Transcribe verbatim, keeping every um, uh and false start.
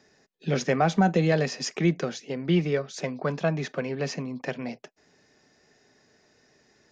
Los demás materiales escritos y en vídeo se encuentran disponibles en Internet.